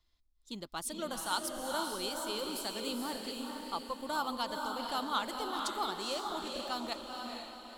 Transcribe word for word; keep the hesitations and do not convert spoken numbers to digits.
இந்த பசங்களோட சாக்ஸ் பூரா ஒரே சேரும் சகதியுமா இருக்கு. அப்ப கூட அவங்க அதை துவைக்காம அடுத்த மேட்சுக்கும் அதையே போட்டுட்டு இருக்காங்க.